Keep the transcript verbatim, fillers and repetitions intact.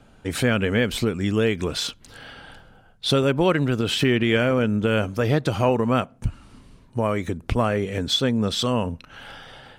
They found him absolutely legless. So they brought him to the studio and uh, they had to hold him up while he could play and sing the song.